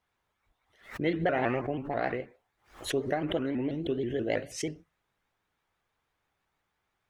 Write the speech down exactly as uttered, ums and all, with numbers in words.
Nel brano compare soltanto nel momento dei due versi.